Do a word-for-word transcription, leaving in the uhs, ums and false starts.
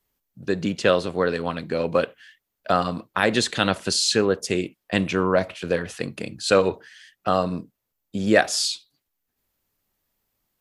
the details of where they want to go, but um, I just kind of facilitate and direct their thinking. So um, yes,